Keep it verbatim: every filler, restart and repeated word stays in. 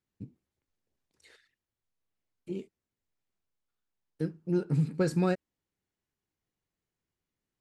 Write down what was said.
Y, eh, pues